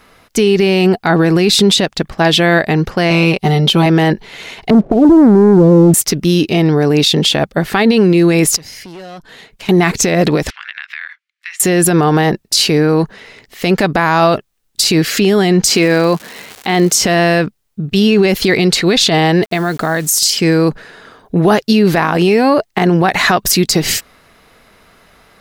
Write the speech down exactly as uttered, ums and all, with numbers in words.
dating, our relationship to pleasure and play and enjoyment, and finding new ways to be in relationship or finding new ways to feel connected with one another. This is a moment to think about, to feel into, and to be with your intuition in regards to what you value and what helps you to feel